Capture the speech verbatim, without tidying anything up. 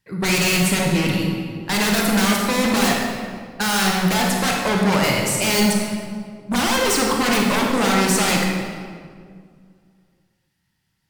radiance and beauty. I know that's a mouthful, but um, that's what Opal is. And while I was recording Opal, I was like,